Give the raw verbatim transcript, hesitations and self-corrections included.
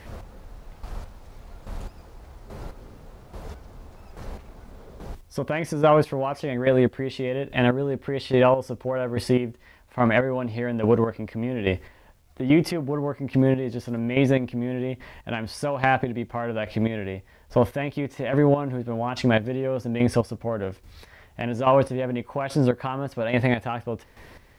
So thanks as always for watching. I greatly appreciate it, and I really appreciate all the support I've received from everyone here in the woodworking community. The YouTube woodworking community is just an amazing community, and I'm so happy to be part of that community. So thank you to everyone who's been watching my videos and being so supportive. And as always, if you have any questions or comments about anything I talked about,